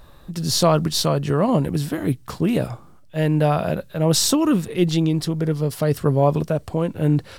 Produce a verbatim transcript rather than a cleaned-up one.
to decide which side you're on. It was very clear. And uh, and I was sort of edging into a bit of a faith revival at that point. And